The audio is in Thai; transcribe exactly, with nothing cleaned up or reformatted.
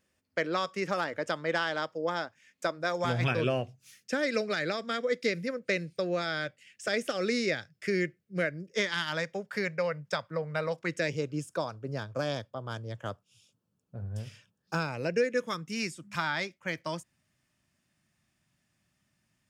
เป็นรอบที่เท่าไหร่ก็จำไม่ได้แล้วเพราะว่าจำได้ว่าลงหลายรอบใช่ลงหลายรอบมากเพราะไอ้เกมที่มันเป็นตัวไซส์ซอรี่อ่ะคือเหมือน เอ อาร์ อะไรปุ๊บคือโดนจับลงนรกไปเจอเฮดิสก่อนเป็นอย่างแรกประมาณนี้ครับอ่าอ่าแล้วด้วยด้วยความที่สุดท้ายเครโตส